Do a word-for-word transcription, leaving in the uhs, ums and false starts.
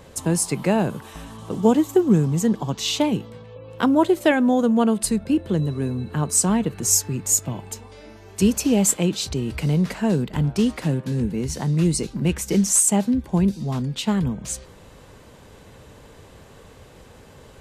It's supposed to go. But what if the room is an odd shape? And what if there are more than one or two people in the room outside of the sweet spot? D T S H D can encode and decode movies and music mixed in seven point one channels.